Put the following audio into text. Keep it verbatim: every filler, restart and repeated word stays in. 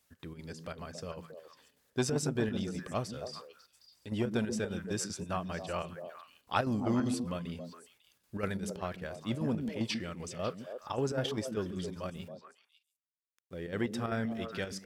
doing this by myself. This hasn't been an easy process. And you have to understand that this is not my job. I lose money running this podcast. Even when the Patreon was up, I was actually still losing money. Like every time a guest